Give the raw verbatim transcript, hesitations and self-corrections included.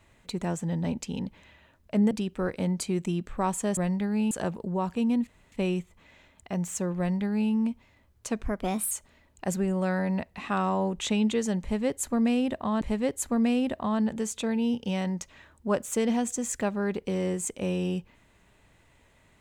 two thousand nineteen, and then deeper into the process renderings of walking in faith and surrendering to purpose, as we learn how changes and pivots were made on pivots were made on this journey. And what Sid has discovered is a